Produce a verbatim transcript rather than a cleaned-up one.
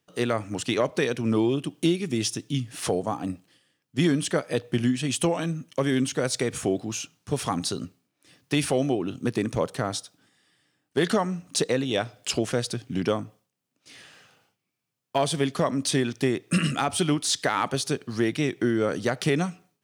eller måske opdager du noget, du ikke vidste i forvejen. Vi ønsker at belyse historien, og vi ønsker at skabe fokus på fremtiden. Det er formålet med denne podcast. Velkommen til alle jer trofaste lyttere. Også velkommen til det absolut skarpeste reggae-øre, jeg kender.